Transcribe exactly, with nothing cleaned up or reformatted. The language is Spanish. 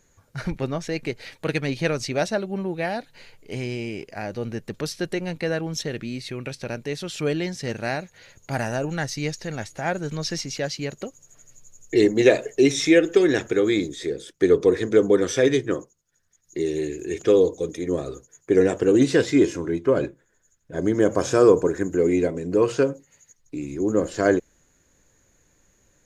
Pues no sé, que porque me dijeron, si vas a algún lugar eh, a donde te, pues, te tengan que dar un servicio, un restaurante, eso suelen cerrar para dar una siesta en las tardes. No sé si sea cierto. Eh, mira, es cierto en las provincias, pero por ejemplo en Buenos Aires no, eh, es todo continuado. Pero en las provincias sí es un ritual. A mí me ha pasado, por ejemplo, ir a Mendoza y uno sale